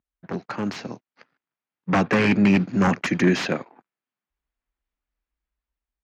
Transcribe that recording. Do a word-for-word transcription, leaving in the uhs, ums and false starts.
counsel, but they need not to do so.